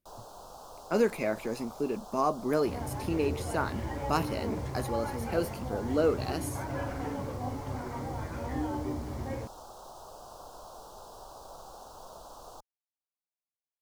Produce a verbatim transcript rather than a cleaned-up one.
Other characters included Bob Brilliant's teenage son, Button, as well as his housekeeper, Lotus,